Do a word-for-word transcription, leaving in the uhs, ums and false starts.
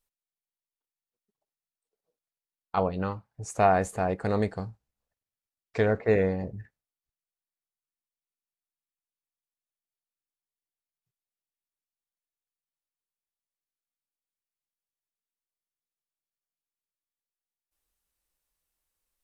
Ah, bueno, está, está económico. Creo que